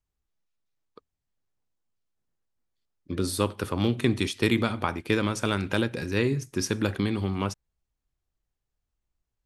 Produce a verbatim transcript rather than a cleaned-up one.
بالظبط، فممكن تشتري بقى بعد كده مثلا ثلاث ازايز تسيب لك منهم